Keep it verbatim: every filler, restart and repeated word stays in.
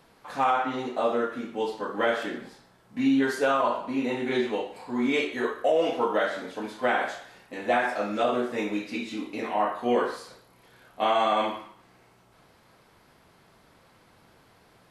copying other people's progressions. Be yourself, be an individual, create your own progressions from scratch. And that's another thing we teach you in our course. Um,